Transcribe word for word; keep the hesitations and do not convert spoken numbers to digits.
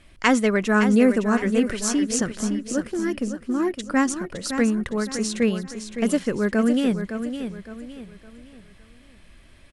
As they were drawing As near were the water, they perceived something looking like a large grasshopper springing towards the stream, as if it were going in.